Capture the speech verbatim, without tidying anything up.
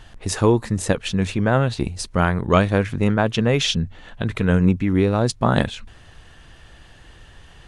His whole conception of humanity sprang right out of the imagination and can only be realized by it.